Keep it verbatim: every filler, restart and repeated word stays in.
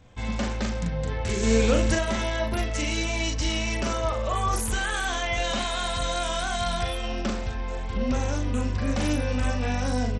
Sayang, mengandung kenangan